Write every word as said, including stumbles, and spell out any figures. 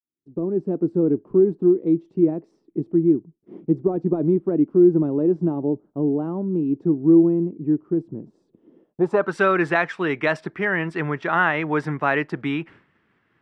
Bonus episode of Cruise Through H T X is for you. It's brought to you by me, Freddy Cruz, and my latest novel, Allow Me to Ruin Your Christmas. This episode is actually a guest appearance in which I was invited to be